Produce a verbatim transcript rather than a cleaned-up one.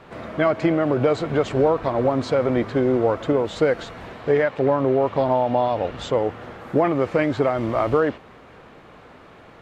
Now a team member doesn't just work on a one seventy-two or a two oh six, they have to learn to work on all models. So one of the things that I'm uh, very